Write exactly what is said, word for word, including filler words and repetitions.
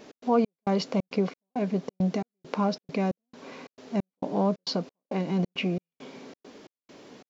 all you guys, thank you for everything that we passed together and for all the support and energy.